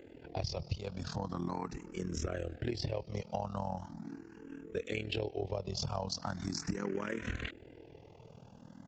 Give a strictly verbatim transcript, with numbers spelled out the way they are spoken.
as appear before the Lord in Zion. Please help me honor the angel over this house and his dear wife.